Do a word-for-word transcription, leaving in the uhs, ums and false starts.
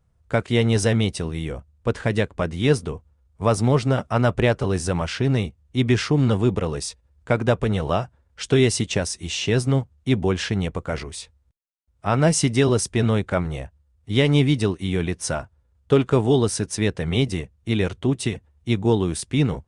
как я не заметил ее. Подходя к подъезду, возможно, она пряталась за машиной и бесшумно выбралась, когда поняла, что я сейчас исчезну и больше не покажусь. Она сидела спиной ко мне. Я не видел ее лица, только волосы цвета меди или ртути и голую спину,